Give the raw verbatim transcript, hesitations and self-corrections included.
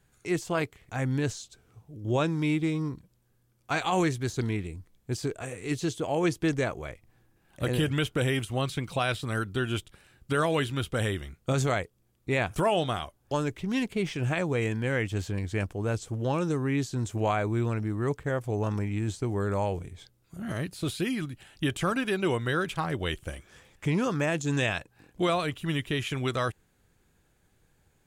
It's like I missed one meeting. I always miss a meeting. It's a, it's just always been that way. A and kid misbehaves once in class, and they're they're just they're always misbehaving. That's right. Yeah, throw them out. On the communication highway in marriage, as an example, that's one of the reasons why we want to be real careful when we use the word always. All right. So see, you turn it into a marriage highway thing. Can you imagine that? Well, in communication with our